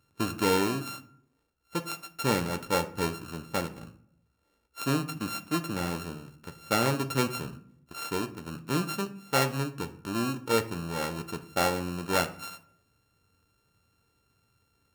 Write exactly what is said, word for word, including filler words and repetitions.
His gaze, fixed ten or twelve paces in front of him, seemed to be scrutinizing with profound attention the shape of an ancient fragment of blue earthenware which had fallen in the grass.